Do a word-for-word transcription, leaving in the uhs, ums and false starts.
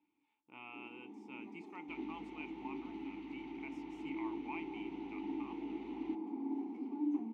Uh, that's uh, dscribe dot com slash wandering, uh, D S C R Y B dot com.